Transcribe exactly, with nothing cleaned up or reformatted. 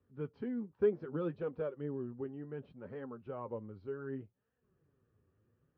the two things that really jumped out at me were when you mentioned the hammer job on Missouri.